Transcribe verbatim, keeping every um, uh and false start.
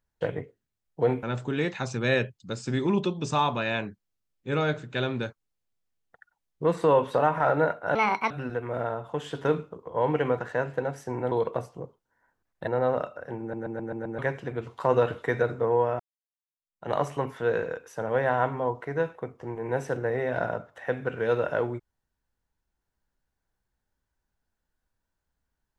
عليك. وانت؟ انا في كلية حاسبات، بس بيقولوا طب صعبة يعني. ايه رأيك في الكلام ده؟ بص، هو بصراحة أنا أنا قبل ما أخش طب عمري ما تخيلت نفسي إن أنا دكتور أصلا. يعني أنا إن إن- إن- إن- إن جات لي بالقدر كده، اللي هو أنا أصلا في ثانوية عامة وكده كنت من الناس اللي هي بتحب الرياضة قوي.